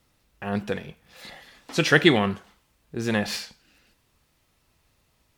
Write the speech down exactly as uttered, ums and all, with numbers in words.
Anthony. It's a tricky one, isn't it?